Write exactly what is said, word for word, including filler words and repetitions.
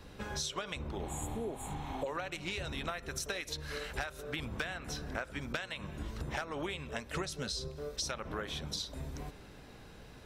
Swimming pool. Already here in the United States have been banned, have been banning Halloween and Christmas celebrations.